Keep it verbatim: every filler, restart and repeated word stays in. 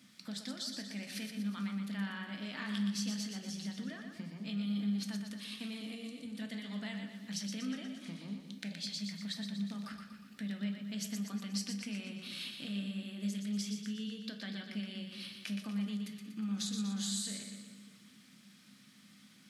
costós, perquè de fet no vam entrar a iniciar-se la legislatura, hem entrat en el govern al setembre, però això sí que ha costat un poc. Però bé, estem contents perquè des del principi tot allò que, com he dit, ens